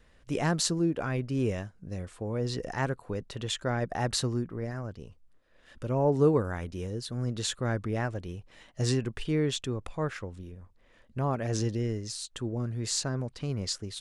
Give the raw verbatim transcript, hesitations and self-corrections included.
The absolute idea, therefore, is adequate to describe absolute reality. But all lower ideas only describe reality as it appears to a partial view, not as it is to one who simultaneously